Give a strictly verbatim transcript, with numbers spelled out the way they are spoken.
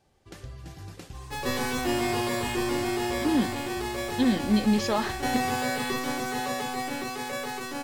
嗯，嗯，你你说。